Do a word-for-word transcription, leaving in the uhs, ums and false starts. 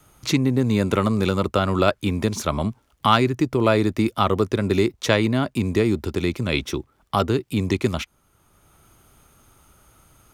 ചിന്നിന്റെ നിയന്ത്രണം നിലനിർത്താനുള്ള ഇന്ത്യൻ ശ്രമം ആയിരത്തി തൊള്ളായിരത്തി അറുപത്തിരണ്ടിലെ ചൈന, ഇന്ത്യ യുദ്ധത്തിലേക്ക് നയിച്ചു, അത് ഇന്ത്യക്ക് നഷ്ട